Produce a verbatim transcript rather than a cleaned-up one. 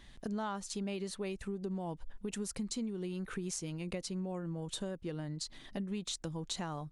At last he made his way through the mob, which was continually increasing and getting more and more turbulent, and reached the hotel.